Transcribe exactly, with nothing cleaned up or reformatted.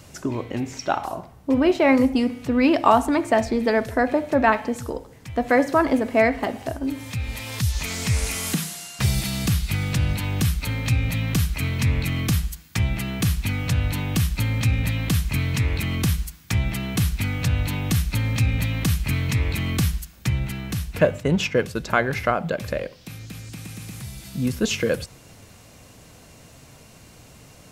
school in style. We'll be sharing with you three awesome accessories that are perfect for back to school. The first one is a pair of headphones. Cut thin strips of tiger stripe duct tape. Use the strips